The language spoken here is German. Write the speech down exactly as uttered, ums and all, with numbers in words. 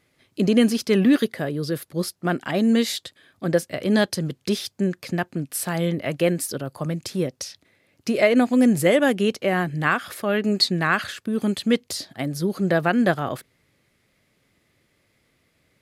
in denen sich der Lyriker Josef Brustmann einmischt und das Erinnerte mit dichten, knappen Zeilen ergänzt oder kommentiert. Die Erinnerungen selber geht er nachfolgend, nachspürend mit, ein suchender Wanderer auf